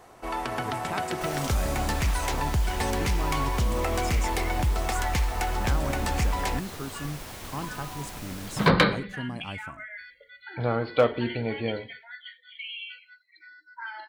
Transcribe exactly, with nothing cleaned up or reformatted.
With captivating dialogue and stroke, streamlining the payment process effortlessly. Now I can accept in-person, contactless payments right from my iPhone. Now it stopped beeping again.